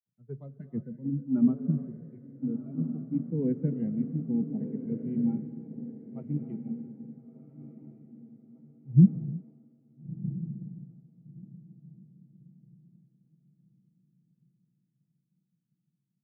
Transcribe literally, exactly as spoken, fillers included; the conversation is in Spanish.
Hace falta que se pongan nada más como que les dan un poquito ese realismo como para que sea así más más inquietante. Ujú.